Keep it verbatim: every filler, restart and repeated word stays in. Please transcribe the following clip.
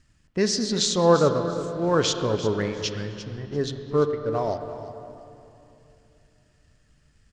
This is a sort of a fluoroscope arrangement, and it isn't perfect at all.